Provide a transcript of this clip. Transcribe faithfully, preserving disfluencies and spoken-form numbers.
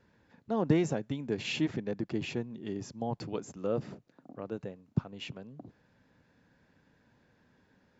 Nowadays, I think the shift in education is more towards love rather than punishment.